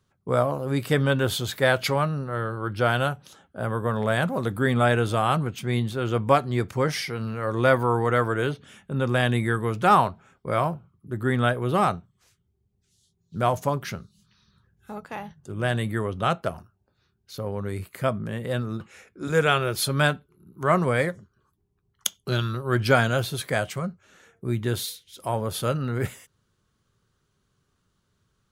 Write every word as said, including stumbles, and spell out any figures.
Well, we came into Saskatchewan or Regina, and we're going to land. Well, the green light is on, which means there's a button you push, and or lever or whatever it is, and the landing gear goes down. Well, the green light was on. Malfunction. Okay. The landing gear was not down. So when we come in, lit on a cement runway in Regina, Saskatchewan, we just, all of a sudden, we